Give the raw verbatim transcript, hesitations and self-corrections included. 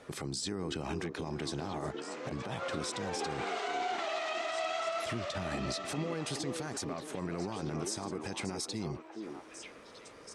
from zero to one hundred kilometers an hour and back to a standstill. Three times. For more interesting facts about Formula One and the Sauber Petronas team,